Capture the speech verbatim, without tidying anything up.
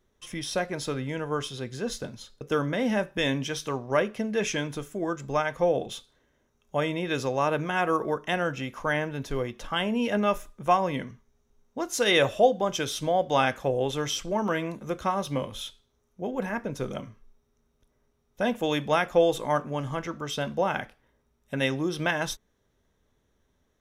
few seconds of the universe's existence, but there may have been just the right condition to forge black holes. All you need is a lot of matter or energy crammed into a tiny enough volume. Let's say a whole bunch of small black holes are swarming the cosmos. What would happen to them? Thankfully, black holes aren't one hundred percent black, and they lose mass